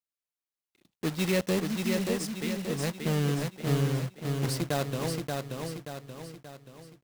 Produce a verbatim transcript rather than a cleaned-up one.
Eu diria até, eu diria até respeito, né, com, com, com o cidadão, cidadão, cidadão, cidadão.